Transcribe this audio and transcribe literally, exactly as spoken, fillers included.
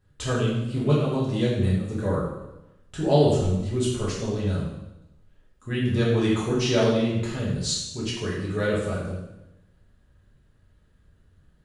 Turning, he went among the young men of the guard, to all of whom he was personally known, greeting them with a cordiality and kindness which greatly gratified them.